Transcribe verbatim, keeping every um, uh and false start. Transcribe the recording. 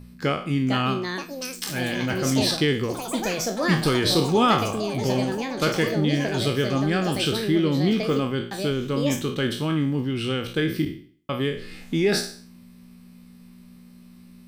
Kaina, Kaina na Kamińskiego. I to jest obłada. I to jest obłada, bo tak jak mnie zawiadamiano przed chwilą, Milko nawet do mnie tutaj dzwonił, mówił, że w tej chwili jest